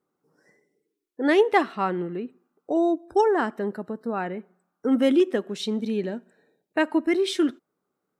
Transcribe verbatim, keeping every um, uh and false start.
Înaintea hanului, o polată încăpătoare, învelită cu șindrilă, pe acoperișul